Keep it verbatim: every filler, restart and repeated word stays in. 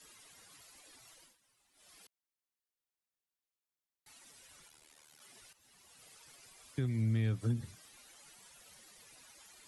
Que medo.